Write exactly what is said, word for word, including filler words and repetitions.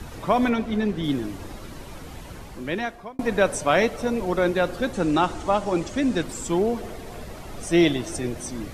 kommen und ihnen dienen. Und wenn er kommt in der zweiten oder in der dritten Nachtwache und findet so, selig sind sie.